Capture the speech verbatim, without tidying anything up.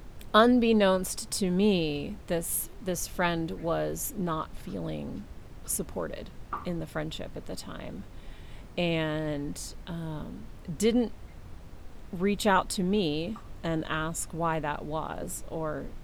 unbeknownst to me, this this friend was not feeling supported in the friendship at the time, and um, didn't reach out to me and ask why that was, or